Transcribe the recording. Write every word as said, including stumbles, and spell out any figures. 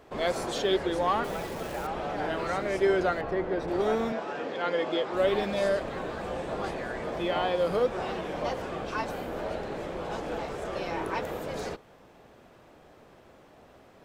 That's the shape we want. And then what I'm going to do is I'm going to take this loon and I'm going to get right in there, the eye of the hook.